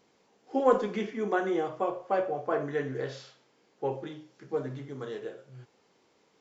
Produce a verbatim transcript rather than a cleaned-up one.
Who want to give you money ah five point five million U S for free? People want to give you money like that